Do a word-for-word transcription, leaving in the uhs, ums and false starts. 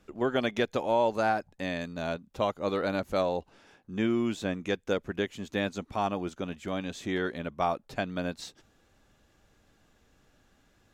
we're going to get to all that and uh, talk other N F L news and get the predictions. Dan Zampano is going to join us here in about ten minutes.